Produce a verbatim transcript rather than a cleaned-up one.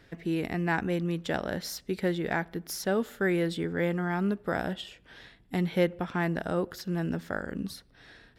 and that made me jealous because you acted so free as you ran around the brush and hid behind the oaks and then the ferns.